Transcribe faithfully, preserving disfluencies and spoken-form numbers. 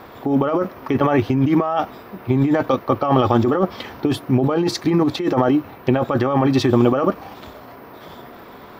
को बराबर ए तमारे हिंदी में हिंदी कक्का में लखवानुं छे बराबर। तो मोबाइल की स्क्रीन है तमारी एना पर जवाब मळी जशे तमने बराबर।